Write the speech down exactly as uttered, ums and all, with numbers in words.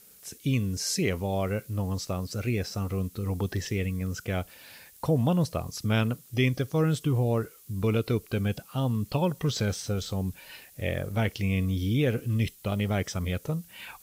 inse var någonstans resan runt robotiseringen ska komma någonstans. Men det är inte förrän du har bullat upp det med ett antal processer som eh, verkligen ger nyttan i verksamheten